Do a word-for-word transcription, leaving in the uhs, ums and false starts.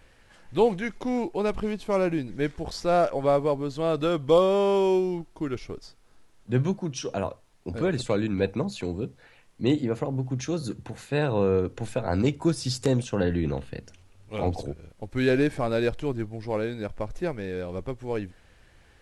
Donc du coup, on a prévu de faire la lune, mais pour ça, on va avoir besoin de beaucoup de choses. De beaucoup de choses. Alors, on peut ouais. aller sur la lune maintenant si on veut, mais il va falloir beaucoup de choses pour faire euh, pour faire un écosystème sur la lune en fait. Ouais, en gros. On peut y aller, faire un aller-retour, dire bonjour à la lune et repartir, mais on va pas pouvoir y.